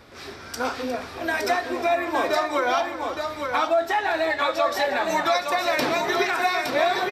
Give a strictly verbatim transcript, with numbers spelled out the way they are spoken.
No, thank you very much. Don't worry. I will tell her. Don't tell her.